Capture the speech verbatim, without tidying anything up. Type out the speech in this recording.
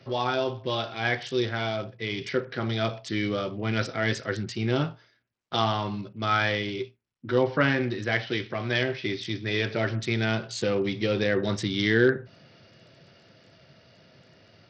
a while, but I actually have a trip coming up to uh, Buenos Aires, Argentina. Um, my girlfriend is actually from there. She's she's native to Argentina, so we go there once a year.